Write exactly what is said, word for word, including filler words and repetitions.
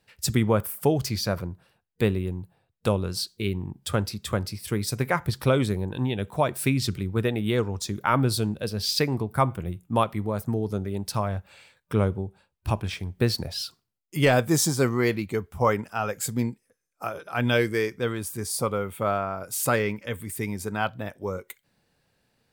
to be worth forty-seven billion dollars in twenty twenty-three. So the gap is closing, and, and you know, quite feasibly within a year or two, Amazon as a single company might be worth more than the entire global publishing business. Yeah, this is a really good point, Alex. I mean, I, I know that there is this sort of uh, saying everything is an ad network.